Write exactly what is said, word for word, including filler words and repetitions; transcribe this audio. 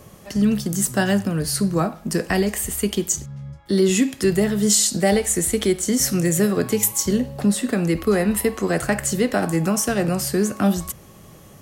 Papillons qui disparaissent dans le sous-bois de Alex Secchetti. Les jupes de derviche d'Alex Secchetti sont des œuvres textiles conçues comme des poèmes faits pour être activés par des danseurs et danseuses invités.